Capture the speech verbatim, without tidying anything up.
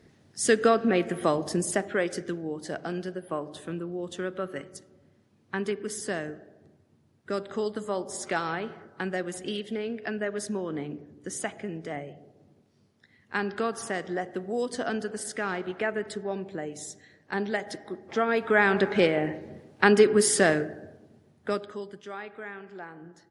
So God made the vault and separated the water under the vault from the water above it. And it was so. God called the vault sky, and there was evening and there was morning, the second day. And God said, "Let the water under the sky be gathered to one place, and let dry ground appear." And it was so. God called the dry ground land,